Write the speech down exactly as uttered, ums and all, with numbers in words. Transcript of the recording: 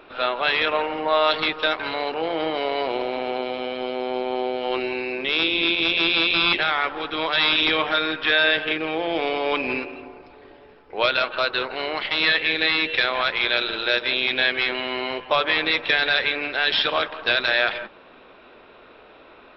فغير الله تأمروني أعبد أيها الجاهلون ولقد أوحي إليك وإلى الذين من قبلك لئن أشركت ليحبطن